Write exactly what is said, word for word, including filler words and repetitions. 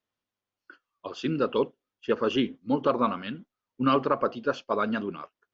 Al cim de tot s'hi afegí, molt tardanament, una altra petita espadanya d'un arc.